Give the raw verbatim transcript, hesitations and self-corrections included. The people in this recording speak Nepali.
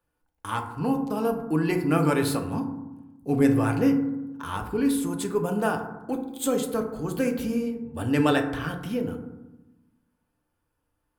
आफ्नो तलब उल्लेख नगरेसम्म उम्मेदवारले आफूले सोचेको भन्दा उच्च स्तर खोज्दै थिए भन्ने मलाई थाहा थिएन।